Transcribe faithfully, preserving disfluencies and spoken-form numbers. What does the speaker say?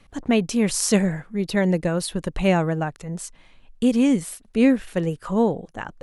"But, my dear sir," returned the ghost with a pale reluctance, "it is fearfully cold out